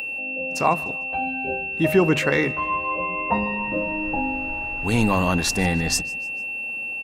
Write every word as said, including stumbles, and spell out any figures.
It's awful. You feel betrayed. We ain't gonna understand this